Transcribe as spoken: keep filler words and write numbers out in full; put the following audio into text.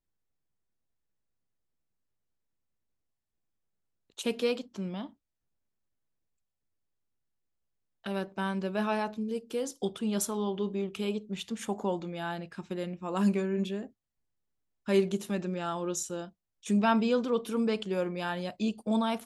Çekya'ya gittin mi? Evet ben de ve hayatımda ilk kez otun yasal olduğu bir ülkeye gitmiştim. Şok oldum yani kafelerini falan görünce. Hayır gitmedim ya orası. Çünkü ben bir yıldır oturum bekliyorum yani. Ya ilk on ay